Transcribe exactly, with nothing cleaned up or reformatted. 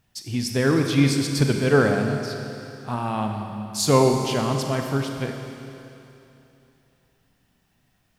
He's there with Jesus to the bitter end. Um, so John's my first pick.